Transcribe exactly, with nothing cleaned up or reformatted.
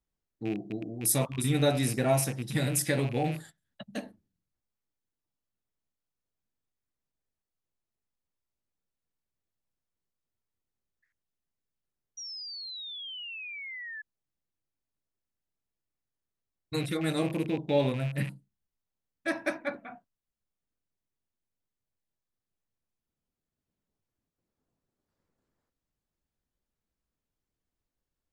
O, o, o saborzinho da desgraça que tinha antes, que era o bom. Não tinha o menor protocolo, né?